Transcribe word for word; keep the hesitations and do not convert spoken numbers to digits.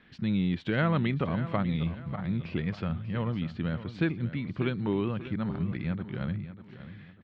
i større eller mindre omfang i mange klasser. Jeg underviste i hvert fald selv en del på den måde, og kender mange lærere, der gør det.